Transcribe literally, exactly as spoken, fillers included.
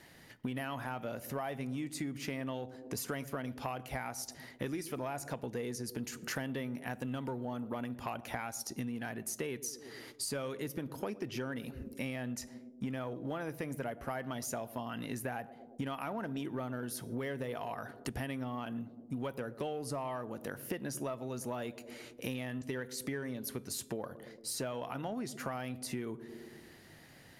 We now have a thriving YouTube channel. The Strength Running Podcast, at least for the last couple of days, has been tr- trending at the number one running podcast in the United States. So it's been quite the journey. And, you know, one of the things that I pride myself on is that, you know, I want to meet runners where they are, depending on what their goals are, what their fitness level is like, and their experience with the sport. So I'm always trying to